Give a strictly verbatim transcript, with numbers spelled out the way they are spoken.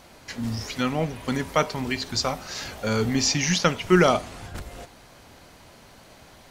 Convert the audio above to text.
finalement vous prenez pas tant de risques que ça, euh, mais c'est juste un petit peu la